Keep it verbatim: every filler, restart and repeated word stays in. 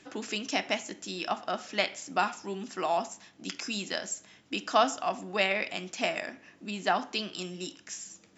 proofing capacity of a flat's bathroom floors decreases because of wear and tear resulting in leaks